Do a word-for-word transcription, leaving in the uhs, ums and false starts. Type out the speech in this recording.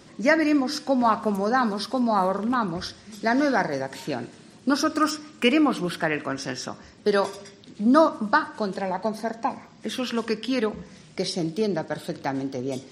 Ya veremos cómo acomodamos, cómo ahormamos la nueva redacción. Nosotros queremos buscar el consenso, pero no va contra la concertada. Eso es lo que quiero que se entienda perfectamente bien.